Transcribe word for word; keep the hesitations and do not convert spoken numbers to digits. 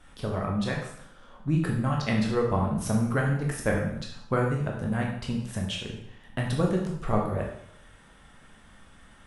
killer objects, we could not enter upon some grand experiment worthy of the nineteenth century, and whether the progress